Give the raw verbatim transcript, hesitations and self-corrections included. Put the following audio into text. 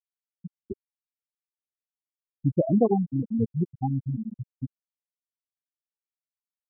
Die Veränderung in der Energiebranche